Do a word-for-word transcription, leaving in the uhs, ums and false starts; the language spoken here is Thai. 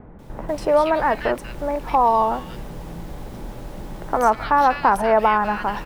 ฉันคิดว่ามันอาจจะไม่พอสำหรับค่ารักษาพยาบาลนะคะ